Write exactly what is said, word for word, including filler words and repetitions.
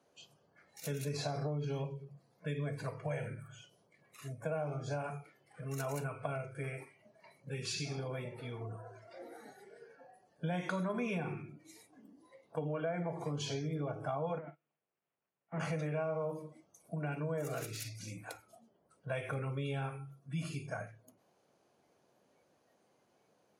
el desarrollo de nuestros pueblos, entrado ya en una buena parte del siglo veintiuno. La economía, como la hemos concebido hasta ahora, ha generado una nueva disciplina, la economía digital.